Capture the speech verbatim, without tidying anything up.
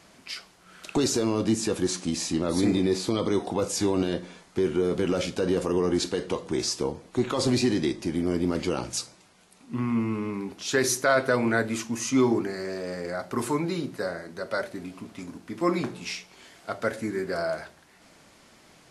Questa è una notizia freschissima, quindi sì. Nessuna preoccupazione per, per la città di Afragola rispetto a questo. Che cosa vi siete detti in riunione di maggioranza? Mm, c'è stata una discussione approfondita da parte di tutti i gruppi politici, a partire da